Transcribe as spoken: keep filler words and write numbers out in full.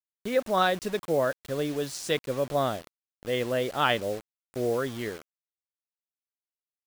He applied to the court till he was sick of applying. They lay idle four years.